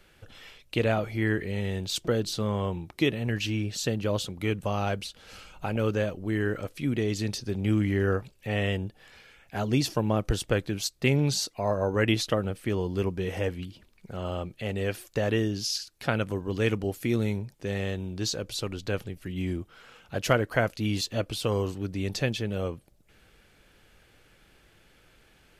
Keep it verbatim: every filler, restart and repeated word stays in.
get out here and spread some good energy, send y'all some good vibes. I know that we're a few days into the new year, and at least from my perspective, things are already starting to feel a little bit heavy. Um, and if that is kind of a relatable feeling, then this episode is definitely for you. I try to craft these episodes with the intention of